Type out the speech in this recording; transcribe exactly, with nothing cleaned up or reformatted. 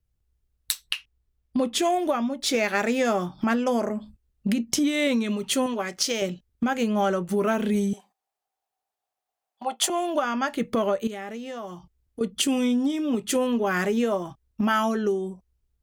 Muchungwa muchiek ariyo maloro gitieng' e muchungwa achiel ma ging'olo bur ariyo. Muchungwa ma kipoko iye ariyo ochung' i nyim muchungwa ariyo ma olu.